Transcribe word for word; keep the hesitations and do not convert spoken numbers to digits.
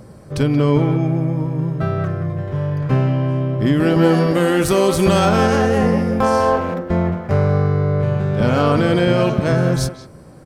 to know. He remembers those nights down in El Paso.